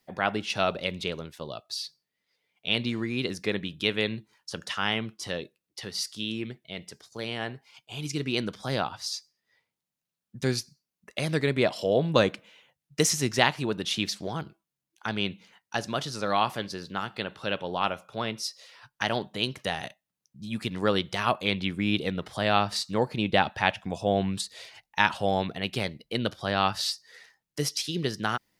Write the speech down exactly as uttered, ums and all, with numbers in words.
Bradley Chubb and Jalen Phillips. Andy Reid is going to be given some time to, to scheme and to plan, and he's going to be in the playoffs. There's and they're going to be at home. Like, this is exactly what the Chiefs want. I mean, as much as their offense is not going to put up a lot of points, I don't think that you can really doubt Andy Reid in the playoffs, nor can you doubt Patrick Mahomes at home. And again, in the playoffs, this team does not